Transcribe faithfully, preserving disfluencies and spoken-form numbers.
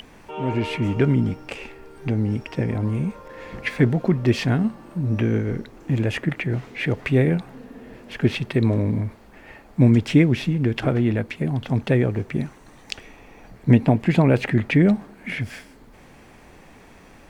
Moi, je suis Dominique, Dominique Tavernier. Je fais beaucoup de dessins de, et de la sculpture sur pierre, parce que c'était mon, mon métier aussi, de travailler la pierre en tant que tailleur de pierre. M'étant plus dans la sculpture, je,